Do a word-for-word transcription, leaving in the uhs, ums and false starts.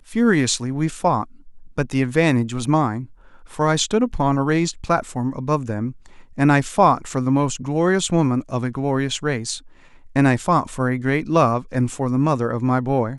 Furiously we fought, but the advantage was mine, for I stood upon a raised platform above them, and I fought for the most glorious woman of a glorious race, and I fought for a great love and for the mother of my boy.